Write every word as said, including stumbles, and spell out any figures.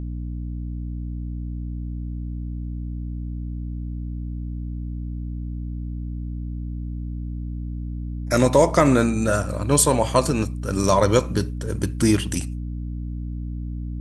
انا اتوقع ان إن هنوصل لمرحله ان العربيات بت... بتطير دي.